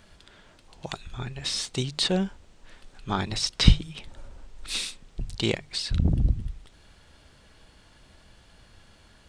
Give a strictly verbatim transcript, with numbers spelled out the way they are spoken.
one minus theta minus t dx.